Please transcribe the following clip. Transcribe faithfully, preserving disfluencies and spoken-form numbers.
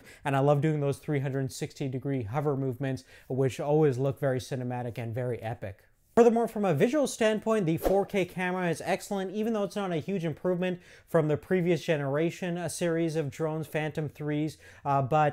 And I love doing those three hundred sixty degree hover movements, which always look very cinematic and very epic. Furthermore, from a visual standpoint, the four K camera is excellent, even though it's not a huge improvement from the previous generation, a series of drones, Phantom threes, uh, but